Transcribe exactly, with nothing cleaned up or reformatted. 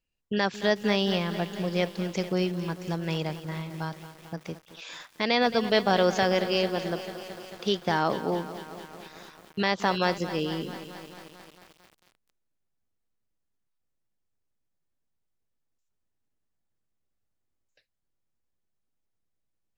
नफरत नहीं है, बट मुझे अब तुमसे कोई मतलब नहीं रखना है, बात बता दी। मैंने ना तुम पे भरोसा करके मतलब ठीक था वो, मैं समझ गई।